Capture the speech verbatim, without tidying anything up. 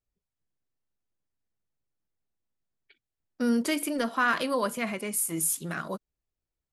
嗯，最近的话，因为我现在还在实习嘛，我